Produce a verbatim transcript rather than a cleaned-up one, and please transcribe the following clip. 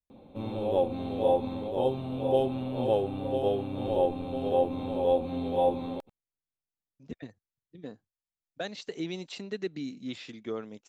Değil mi? Değil mi? Ben işte evin içinde de bir yeşil görmek